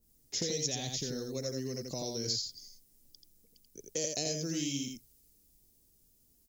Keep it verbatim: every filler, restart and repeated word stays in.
transaction or whatever you want to call this, every